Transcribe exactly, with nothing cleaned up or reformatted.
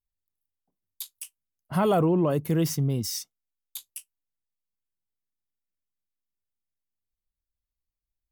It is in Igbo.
Ha lara ụlọ ekeresimesi.